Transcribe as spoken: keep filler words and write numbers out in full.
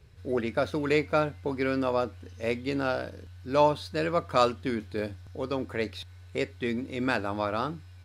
olika storlekar på grund av att äggen lades när det var kallt ute och de kläcks ett dygn emellan varann.